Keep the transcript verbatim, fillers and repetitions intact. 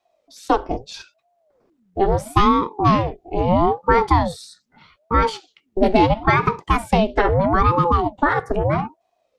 socket. Eu não sei, né, é, quantos, eu acho que D D R quatro, porque aceitou a memória D D R quatro, né?